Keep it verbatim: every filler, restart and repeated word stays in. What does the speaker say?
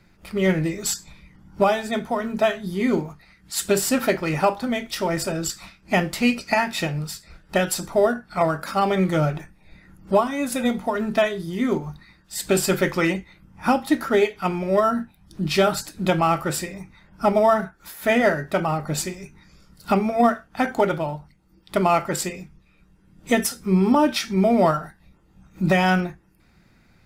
communities. Why is it important that you specifically help to make choices and take actions that support our common good? Why is it important that you specifically help to create a more just democracy, a more fair democracy, a more equitable democracy? It's much more than